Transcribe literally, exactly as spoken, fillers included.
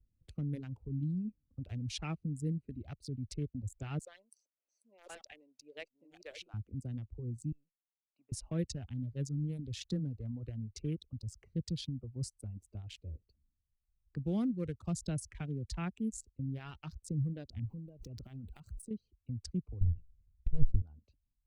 von Melancholie und einem scharfen Sinn für die Absurditäten des Daseins, fand einen direkten Niederschlag in seiner Poesie, die bis heute eine resonierende Stimme der Modernität und des kritischen Bewusstseins darstellt. Geboren wurde Kostas Kariotakis im Jahr achtzehnhundertdreiundachtzig in Tripoli, Griechenland.